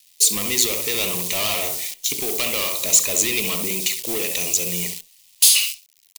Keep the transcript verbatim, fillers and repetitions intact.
Usimamizi wa fedha na utawala kipo upande wa kaskazini mwa Benki Kuu ya Tanzania.